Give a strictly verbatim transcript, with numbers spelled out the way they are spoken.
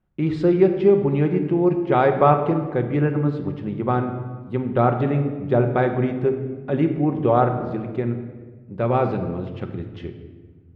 عیسائیت چھِ بنیٲدی طور چائے باغ کٮ۪ن قٔبیلن منٛز وُچھنہٕ یِوان یِم دارجلنگ، جلپائی گُڑی تہٕ علی پوٗر دوار ضِلعہٕ کٮ۪ن دوازن منٛز چھٔكرِتھ چھِ ۔